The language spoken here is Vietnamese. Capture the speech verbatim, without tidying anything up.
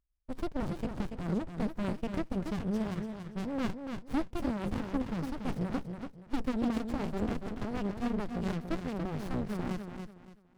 Các loại sinh vật ở mức tuyệt vời khi các tình trạng như là ngắn ngủi, hết kết nối và không còn xuất hiện nữa. Vì thế máy chảy vẫn có hành thêm được nhà phát hành bổ sung dầu đặc.